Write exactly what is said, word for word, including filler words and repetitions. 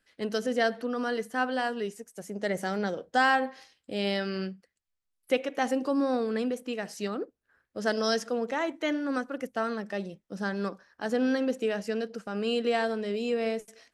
Entonces ya tú nomás les hablas, le dices que estás interesado en adoptar. Eh, sé que te hacen como una investigación. O sea, no es como que, ay, ten nomás porque estaba en la calle. O sea, no. Hacen una investigación de tu familia, dónde vives,